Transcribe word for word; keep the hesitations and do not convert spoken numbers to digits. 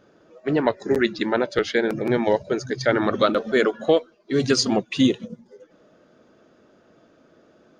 Umunyamakuru Rugimbana Theogene ni umwe mu bakunzwe cyane mu Rwanda kubera uko yogeza umupira.